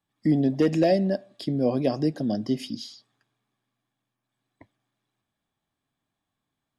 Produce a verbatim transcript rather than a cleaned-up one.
Une deadline qui me regardait comme un défi.